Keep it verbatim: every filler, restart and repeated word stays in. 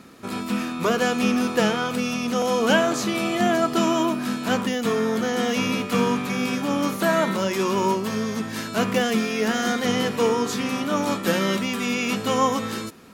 まだ見ぬ民の足跡、果てのない時をさまよう赤い羽星の旅人。